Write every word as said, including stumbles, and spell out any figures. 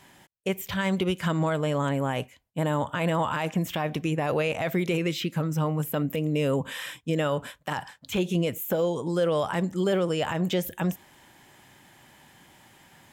it's time to become more Leilani-like. You know, I know I can strive to be that way every day that she comes home with something new, you know, that taking it so little. I'm literally, I'm just, I'm